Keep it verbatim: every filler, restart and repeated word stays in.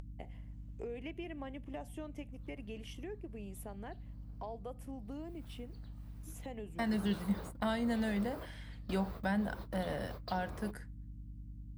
Öyle bir manipülasyon teknikleri geliştiriyor ki bu insanlar, aldatıldığın için sen özür Ben özür diliyorsun. Aynen öyle. Yok ben e, artık